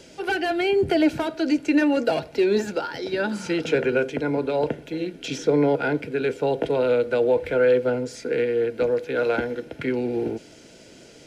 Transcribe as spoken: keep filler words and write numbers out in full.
Vagamente le foto di Tina Modotti, o mi sbaglio? Sì, c'è della Tina Modotti, ci sono anche delle foto uh, da Walker Evans e Dorothea Lange più